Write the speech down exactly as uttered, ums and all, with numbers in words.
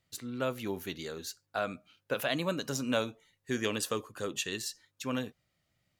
love your videos. Um, but for anyone that doesn't know who the Honest Vocal Coach is, do you want to